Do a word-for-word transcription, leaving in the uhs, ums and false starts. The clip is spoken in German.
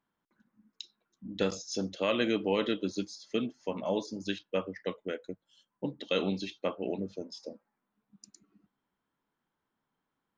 Das zentrale Gebäude besitzt fünf von außen sichtbare Stockwerke und drei unsichtbare ohne Fenster.